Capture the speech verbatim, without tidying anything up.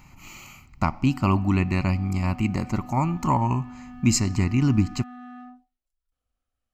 Tapi kalau gula darahnya tidak terkontrol, bisa jadi lebih cepat